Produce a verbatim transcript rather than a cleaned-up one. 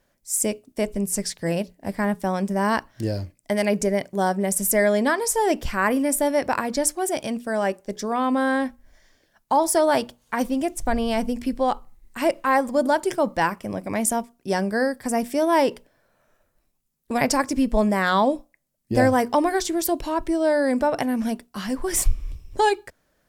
sixth, fifth and sixth grade. I kind of fell into that. Yeah. And then I didn't love necessarily, not necessarily the cattiness of it, but I just wasn't in for like the drama. Also, like, I think it's funny. I think people, I, I would love to go back and look at myself younger, because I feel like when I talk to people now, yeah. they're like, oh my gosh, you were so popular. And, and I'm like, I was like